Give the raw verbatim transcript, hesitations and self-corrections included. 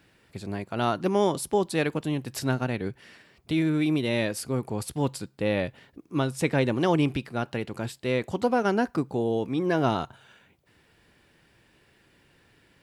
けじゃないから、でもスポーツやることによってつながれるっていう意味ですごいこうスポーツって、まあ、世界でもねオリンピックがあったりとかして言葉がなくこうみんなが